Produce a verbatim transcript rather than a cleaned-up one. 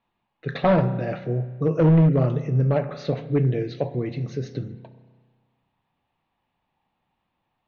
The client, therefore, will only run in the Microsoft Windows operating system.